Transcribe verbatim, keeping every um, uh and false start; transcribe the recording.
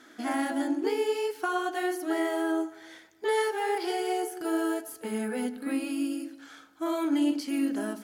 Heavenly Father's will, never his good spirit grieve, only to the